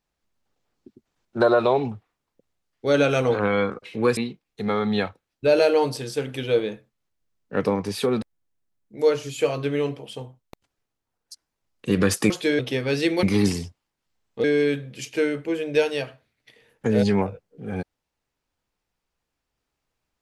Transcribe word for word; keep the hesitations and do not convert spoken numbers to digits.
La La Land, Ouais, La La Land. euh, Wesley et Mamma Mia. La La Land, c'est le seul que j'avais. Attends, t'es sûr de... Moi, je suis sûr à deux millions de pourcents. Et bah c'était Je te... Ok, vas-y, moi, Grizzly. euh, je te pose une dernière. Vas-y, Euh, dis-moi. Euh,